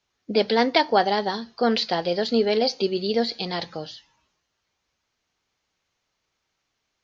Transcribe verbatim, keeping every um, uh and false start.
De planta cuadrada, consta de dos niveles divididos en arcos.